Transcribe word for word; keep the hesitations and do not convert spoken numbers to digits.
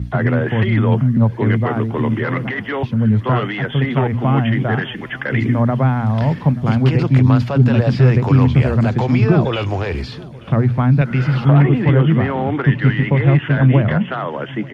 agradecido con el pueblo colombiano, que yo todavía sigo con mucho interés y mucho cariño. ¿Y qué es lo que más falta le hace de Colombia? ¿La comida o las mujeres? Ay, Dios mío, hombre, yo llegué, salí casado, así que